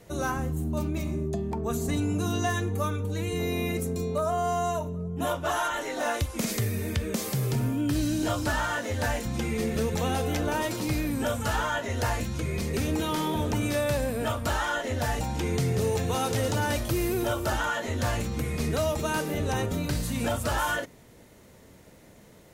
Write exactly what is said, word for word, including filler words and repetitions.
Life for me was single and complete. Oh, nobody like you. Mm. Nobody like you. Nobody like you. Nobody like you. In all the earth. Nobody like you. Nobody like you. Nobody like you. Nobody like you, Jesus. Nobody.